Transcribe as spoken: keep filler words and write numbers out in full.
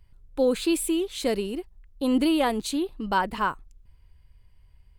पोशिसी शरीर इंद्रियांची बाधा।